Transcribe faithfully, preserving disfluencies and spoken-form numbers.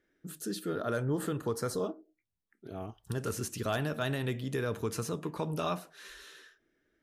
fünfzig für, allein nur für einen Prozessor. Ja. Das ist die reine, reine Energie, die der Prozessor bekommen darf.